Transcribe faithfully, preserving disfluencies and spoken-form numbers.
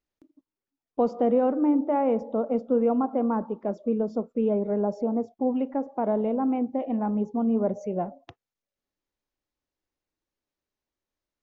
Posteriormente a esto, estudió matemáticas, filosofía y relaciones públicas paralelamente en la misma universidad.